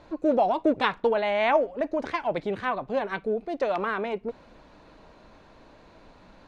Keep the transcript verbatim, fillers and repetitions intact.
กูบอกว่ากูกักตัวแล้วแล้วกูแค่ออกไปกินข้าวกับเพื่อนอากูไม่เจออาม่าไม่